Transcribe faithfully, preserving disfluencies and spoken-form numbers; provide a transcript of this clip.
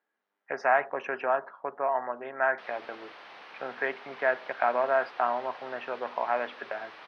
پسرک با شجاعت خود را آماده مرگ کرده بود، چون فکر می‌کرد که قرار است تمام خونش را به خواهرش بدهد.